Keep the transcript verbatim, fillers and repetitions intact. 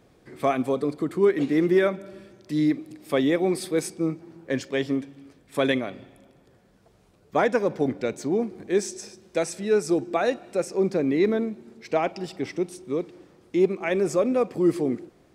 Verantwortungskultur, indem wir die Verjährungsfristen entsprechend verlängern. Weiterer Punkt dazu ist, dass wir, sobald das Unternehmen staatlich gestützt wird, eben eine Sonderprüfung